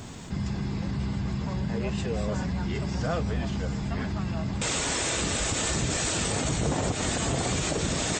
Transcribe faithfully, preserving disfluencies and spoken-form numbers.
Are you sure I wasn't? Yes, I'm very sure. Yeah.